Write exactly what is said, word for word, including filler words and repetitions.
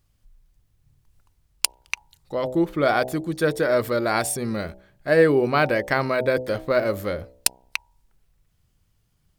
Kɔkuƒe atikutsetse eve le asime eye wòma ɖeka me ɖe teƒe eve.